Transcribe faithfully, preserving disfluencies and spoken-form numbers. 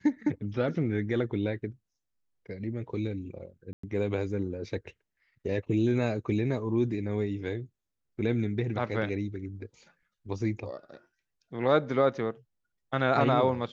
انت عارف ان الرجاله كلها كده، تقريبا كل الرجاله بهذا الشكل. يعني كلنا كلنا قرود in a way، فاهم؟ كلنا بننبهر بحاجات عارفين غريبه جدا، بسيطه. ولغاية دلوقتي برضه، انا انا اول ايوه. ما